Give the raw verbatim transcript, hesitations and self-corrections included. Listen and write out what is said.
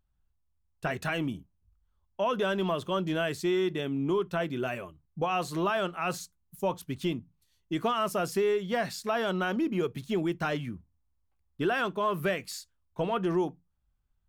tie tie me. All the animals can't deny say them no tie the lion. But as lion ask fox pikin, he can't answer say, yes, lion, na me be your pikin we tie you. The lion can't vex, come out the rope,